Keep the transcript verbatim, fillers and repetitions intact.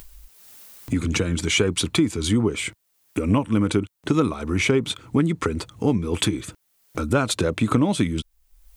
You can change the shapes of teeth as you wish. You're not limited to the library shapes when you print or mill teeth. At that step, you can also use